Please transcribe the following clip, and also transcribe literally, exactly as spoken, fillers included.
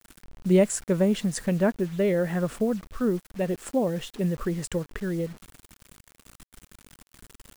The excavations conducted there have afforded proof that it flourished in the prehistoric period.